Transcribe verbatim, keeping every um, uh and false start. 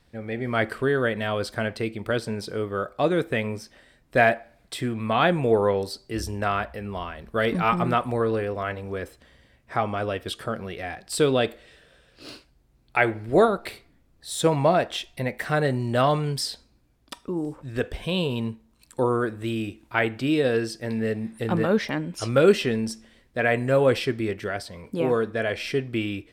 You know, maybe my career right now is kind of taking precedence over other things that to my morals is not in line, right? Mm-hmm. I, I'm not morally aligning with how my life is currently at. So like I work so much and it kind of numbs Ooh. the pain or the ideas and then and emotions, the emotions that I know I should be addressing yeah. or that I should be